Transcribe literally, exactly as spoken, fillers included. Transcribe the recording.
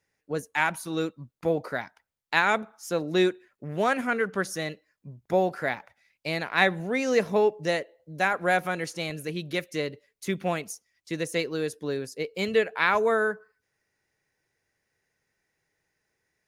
was absolute bullcrap. Absolute one hundred percent bullcrap. And I really hope that that ref understands that he gifted two points to the Saint Louis Blues. It ended our